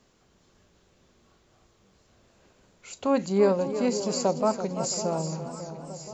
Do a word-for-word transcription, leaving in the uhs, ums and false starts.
что делать если собака не ссала